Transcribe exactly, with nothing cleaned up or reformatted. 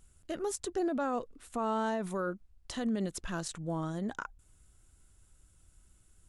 It must have been about five or ten minutes past one.